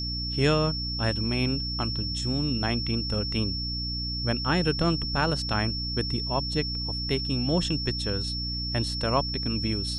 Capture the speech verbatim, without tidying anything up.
Here I remained until June nineteen thirteen, when I returned to Palestine with the object of taking motion pictures and stereopticon views.